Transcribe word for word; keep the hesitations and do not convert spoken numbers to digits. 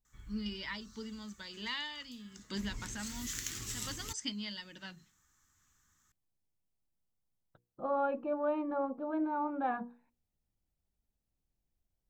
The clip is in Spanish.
Eh, ahí pudimos bailar y pues la pasamos, la pasamos genial, la verdad. Ay, qué bueno, qué buena onda.